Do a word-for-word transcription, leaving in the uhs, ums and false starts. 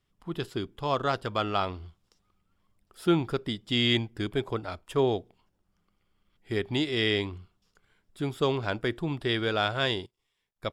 ผู้จะสืบทอดราชบัลลังก์ซึ่งคติจีนถือเป็นคนอับโชคเหตุนี้เองจึงทรงหันไปทุ่มเทเวลาให้กับ